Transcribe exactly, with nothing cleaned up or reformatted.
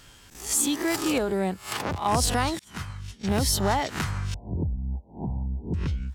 Secret deodorant. All strength, no sweat.